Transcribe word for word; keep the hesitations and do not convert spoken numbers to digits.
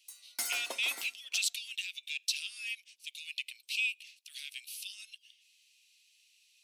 And man, people are just going to have a good time. They're going to compete. They're having fun.